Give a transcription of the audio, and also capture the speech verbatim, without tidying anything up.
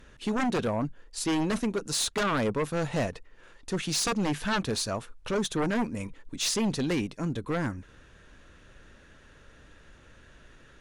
She wandered on, seeing nothing but the sky above her head, till she suddenly found herself close to an opening which seemed to lead underground.